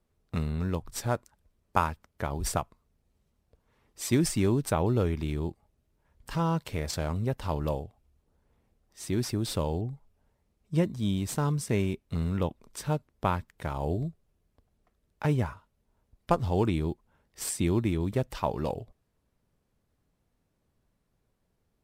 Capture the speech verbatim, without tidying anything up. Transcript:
五六七八九十。小小走累了，他騎上一頭驢。小小數一二三四五六七八九。哎呀，不好了，少了一頭驢。